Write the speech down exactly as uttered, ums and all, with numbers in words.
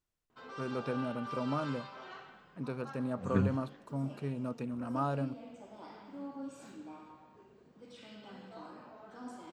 pues lo terminaron traumando. Entonces él tenía ujú, problemas con que no tenía una madre. 선생님은 전화 안 들어오고 있습니다. The train bound for Gongsan